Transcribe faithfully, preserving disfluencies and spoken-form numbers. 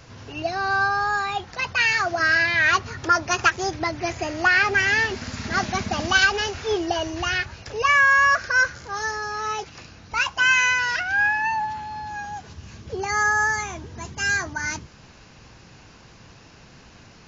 Lord, katawan, magkasakit, magkasalanan, magkasalanan ilala. Lord, patawad, Lord, patawad.